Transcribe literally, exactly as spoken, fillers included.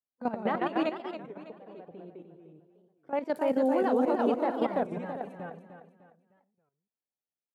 ก่อนหน้านี้ก็ยังเห็นใครจะไปรู้ล่ะว่าเขาคิดแบบนี้